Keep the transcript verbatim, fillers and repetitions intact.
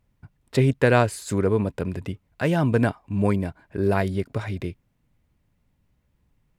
ꯆꯍꯤ ꯇꯔꯥ ꯁꯨꯔꯕ ꯃꯇꯝꯗꯗꯤ ꯑꯌꯥꯝꯕꯅ ꯃꯣꯏꯅ ꯂꯥꯏ ꯌꯦꯛꯄ ꯍꯩꯔꯦ꯫